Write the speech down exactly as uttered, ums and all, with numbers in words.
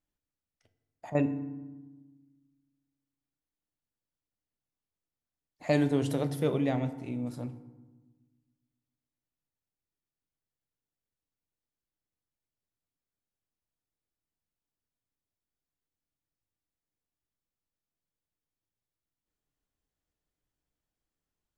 حلو. حلو، طب اشتغلت فيها، قول لي عملت ايه مثلا.